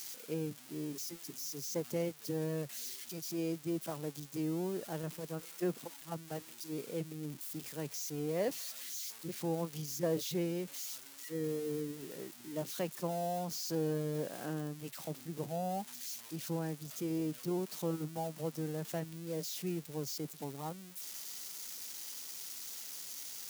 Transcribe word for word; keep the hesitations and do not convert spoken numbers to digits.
Et, et c'était euh, qui était aidé par la vidéo à la fois dans les deux programmes Mamie et M Y C F. Il faut envisager euh, la fréquence, euh, un écran plus grand. Il faut inviter d'autres membres de la famille à suivre ces programmes.